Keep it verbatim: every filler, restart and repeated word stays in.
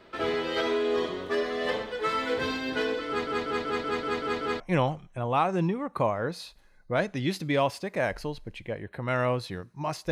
You know, and a lot of the newer cars, right? They used to be all stick axles, but you got your Camaros, your Mustangs.